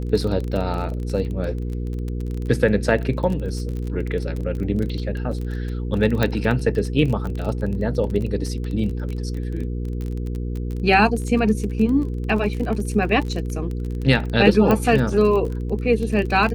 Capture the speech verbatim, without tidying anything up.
bis du halt da, sag ich mal, bis deine Zeit gekommen ist, blöd gesagt, oder du die Möglichkeit hast. Und wenn du halt die ganze Zeit das eh machen darfst, dann lernst du auch weniger Disziplin, habe ich das Gefühl. Ja, das Thema Disziplin, aber ich finde auch das Thema Wertschätzung. Ja, äh, weil du auch, hast halt ja. so, okay, es ist halt da,